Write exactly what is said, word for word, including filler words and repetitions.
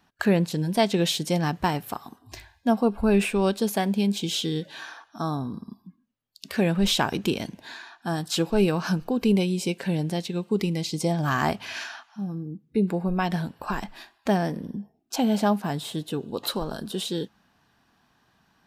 客人只能在这个时间来拜访，那会不会说这三天其实嗯，客人会少一点，呃，只会有很固定的一些客人在这个固定的时间来，嗯，并不会卖得很快。但恰恰相反是就我错了，就是